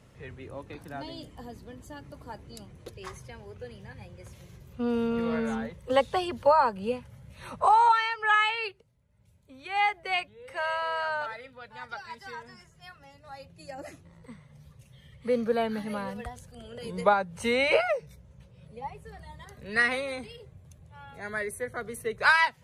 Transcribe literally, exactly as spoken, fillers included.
फिर भी ओके खिला नहीं, हस्बैंड साथ तो खाती हूँ, टेस्ट है वो तो नहीं ना आएंगे इसमें। लगता है हिप्पो आ गई है। ओह आई एम राइट, ये देखो बिन बुलाए मेहमान बाजी नहीं, हमारी सिर्फ अभी से